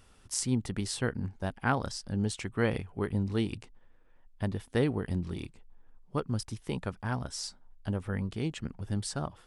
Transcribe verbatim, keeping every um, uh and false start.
It seemed to be certain that Alice and Mister Gray were in league, and if they were in league, what must he think of Alice and of her engagement with himself?